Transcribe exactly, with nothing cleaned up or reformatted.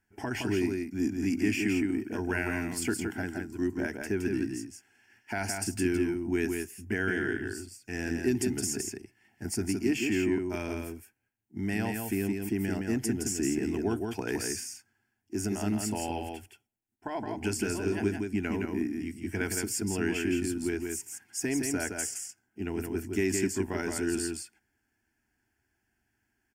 partially the, the issue around certain kinds of group activities has to do with barriers and intimacy. And so the issue of male-female intimacy in the workplace is an unsolved problem. Just as with, you know, you, you could have some similar issues with same-sex, you know, with, with gay supervisors